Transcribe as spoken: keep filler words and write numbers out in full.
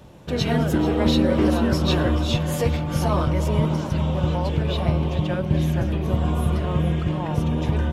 Chants of the Russian Orthodox Church. Sick song is used.